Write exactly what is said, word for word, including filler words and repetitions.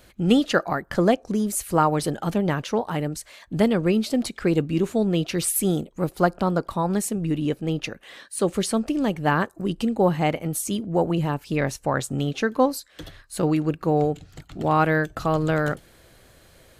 Nature art: collect leaves, flowers, and other natural items, then arrange them to create a beautiful nature scene. Reflect on the calmness and beauty of nature. So for something like that, we can go ahead and see what we have here as far as nature goes. So we would go watercolor